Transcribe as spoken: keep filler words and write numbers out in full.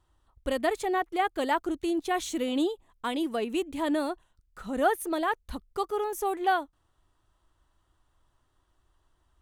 प्रदर्शनातल्या कलाकृतींच्या श्रेणी आणि वैविध्यानं खरंच मला थक्क करून सोडलं.